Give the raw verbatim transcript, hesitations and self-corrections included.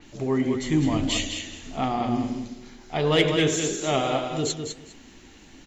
bore you too much. Um, I like this, uh, this